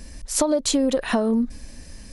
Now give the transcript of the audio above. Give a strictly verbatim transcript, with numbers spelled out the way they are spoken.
Solitude at home.